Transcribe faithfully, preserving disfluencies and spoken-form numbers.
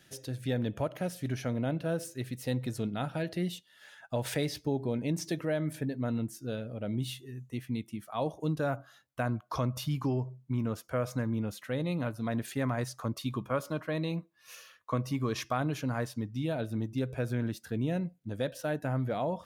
Wir haben den Podcast, wie du schon genannt hast, effizient, gesund, nachhaltig. Auf Facebook und Instagram findet man uns äh, oder mich äh, definitiv auch unter dann Contigo Personal Training. Also meine Firma heißt Contigo Personal Training. Contigo ist Spanisch und heißt mit dir, also mit dir persönlich trainieren. Eine Webseite haben wir auch,